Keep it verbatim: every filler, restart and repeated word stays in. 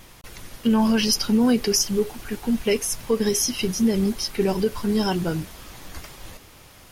L'enregistrement est aussi beaucoup plus complexe, progressif et dynamique que leurs deux premiers albums.